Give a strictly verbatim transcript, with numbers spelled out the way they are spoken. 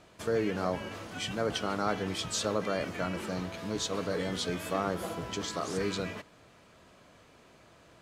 Free, you know, you should never try and hide them, you should celebrate them kind of thing. And we celebrate the M C five for just that reason.